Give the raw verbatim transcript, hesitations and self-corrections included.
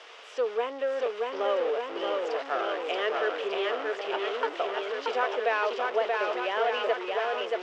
surrendered flow means to her and her opinion. She talks about what the realities of realities of